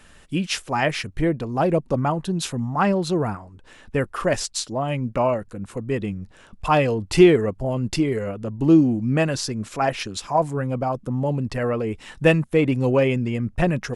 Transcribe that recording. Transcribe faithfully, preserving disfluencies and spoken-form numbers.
Each flash appeared to light up the mountains for miles around, their crests lying dark and forbidding, piled tier upon tier, the blue, menacing flashes hovering about them momentarily, then fading away in the impenetrable